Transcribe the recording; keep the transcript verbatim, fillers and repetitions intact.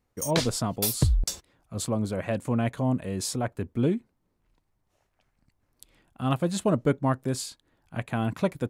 all of the samples as long as our headphone icon is selected blue. And if I just want to bookmark this, I can click at the